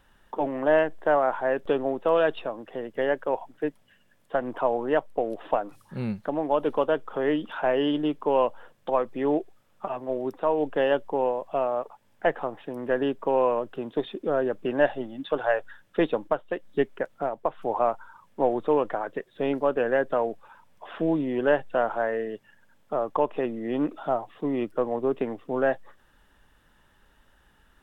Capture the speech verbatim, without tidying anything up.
共咧即係話係對澳洲咧長期嘅一個紅色陣頭嘅一部分。嗯，咁我哋覺得佢喺呢個代表啊澳洲嘅一個誒 icon 性嘅呢個建築誒入邊咧係演出係非常不適宜嘅，啊不符合澳洲嘅價值，所以我哋咧就呼籲咧就係誒歌劇院啊呼籲嘅澳洲政府咧。